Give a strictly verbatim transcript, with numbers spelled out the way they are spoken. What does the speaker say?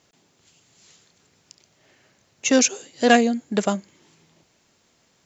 чужой район два